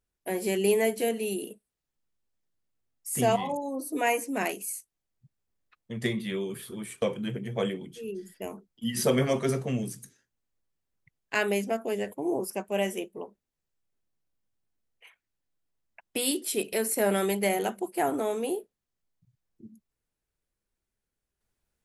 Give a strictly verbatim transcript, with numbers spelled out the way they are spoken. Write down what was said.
Angelina Jolie. Só Entendi. os mais mais. Entendi os, os top do- de Hollywood. Isso. Isso é a mesma coisa com música. A mesma coisa com música, por exemplo. Pitty, eu sei o nome dela porque é o nome